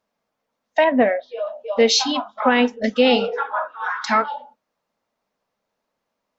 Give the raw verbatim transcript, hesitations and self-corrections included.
Feather, the sheep cried again. Tut!